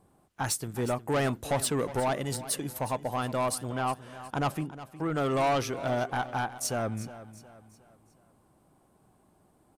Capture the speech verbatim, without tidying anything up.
Aston Villa. Graham Potter at Brighton isn't too far behind Arsenal now, and I think Bruno Lage uh, at, at um,